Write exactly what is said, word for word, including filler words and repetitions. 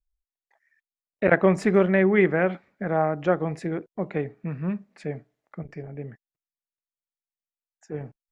Era con Sigourney Weaver? Era già con Sigourney... Ok, mhm, sì, continua, dimmi. Sì.